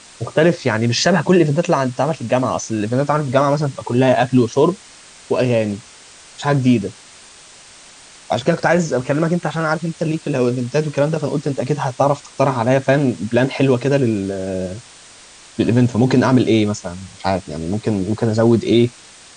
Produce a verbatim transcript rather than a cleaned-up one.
مختلف يعني، مش شبه كل الايفنتات اللي بتتعمل في الجامعه. اصل الايفنتات اللي بتتعمل في الجامعه مثلا بتبقى كلها اكل وشرب واغاني، مش حاجه جديده. عشان كده كنت عايز اكلمك انت، عشان عارف انت ليك في الايفنتات والكلام ده، فقلت انت اكيد هتعرف تقترح عليا فاهم بلان حلوه كده لل للايفنت. فممكن اعمل ايه مثلا؟ مش عارف يعني، ممكن ممكن ازود ايه